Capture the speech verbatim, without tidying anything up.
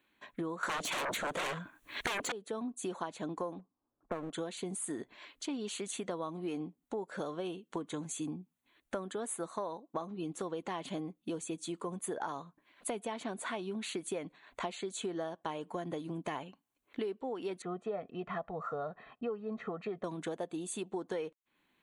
如何铲除的，但最终计划成功。董卓身死，这一时期的王允不可谓不忠心。董卓死后，王允作为大臣有些居功自傲，再加上蔡邕事件，他失去了百官的拥戴。吕布也逐渐与他不和，又因处置董卓的嫡系部队